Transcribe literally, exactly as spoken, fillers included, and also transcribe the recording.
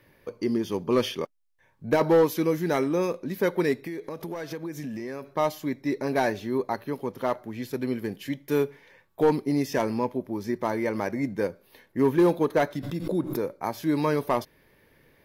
Emerson Blanche là. D'abord, selon le journal là, il fait connaître que l'entourage brésilien pas souhaité engager avec un contrat pour juste deux mille vingt-huit comme initialement proposé par Real Madrid. Ils voulaient un contrat qui plus coûte, assurément une façon